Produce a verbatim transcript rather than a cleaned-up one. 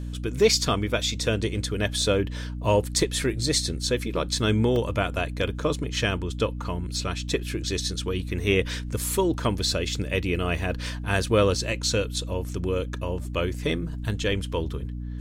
But this time we've actually turned it into an episode of Tips for Existence. So if you'd like to know more about that, go to cosmicshambles.com slash tips for existence, where you can hear the full conversation that Eddie and I had, as well as excerpts of the work of both him and James Baldwin.